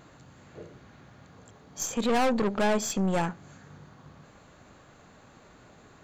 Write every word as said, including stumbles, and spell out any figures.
сериал другая семья